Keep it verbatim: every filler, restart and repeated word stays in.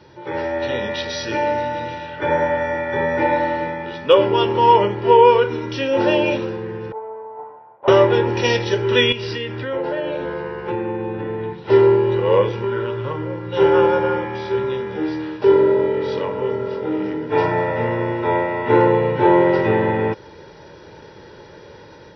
Can't you see? There's no one more important to me. Darling, can't you please see through me? Cause we're alone tonight, I'm singing this song for you.